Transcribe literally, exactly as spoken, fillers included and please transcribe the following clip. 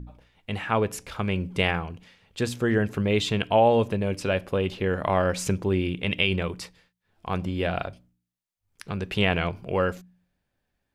and how it's coming down. Just for your information, all of the notes that I've played here are simply an A note on the uh, on the piano, or